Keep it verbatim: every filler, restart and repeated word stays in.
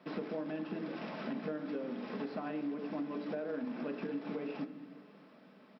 aforementioned in terms of deciding which one looks better and let your intuition